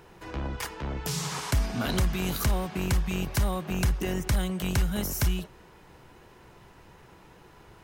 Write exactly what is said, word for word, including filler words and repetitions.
منو بی خوابی و بی تابی و دلتنگی و حسی